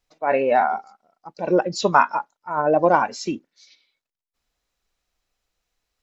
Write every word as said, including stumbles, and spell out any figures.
fare a, a parla- insomma, a, a lavorare, sì.